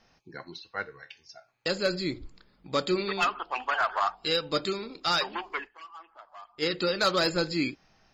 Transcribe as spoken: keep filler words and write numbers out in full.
ga Mustapha da bakinsa. S S G batun an ka tambaya ba. Eh batun a domin bai san ansa ba. Eh to ina zuwa S S G